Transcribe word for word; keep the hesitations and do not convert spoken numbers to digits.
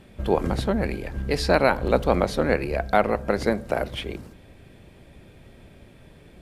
tua massoneria e sarà la tua massoneria a rappresentarci.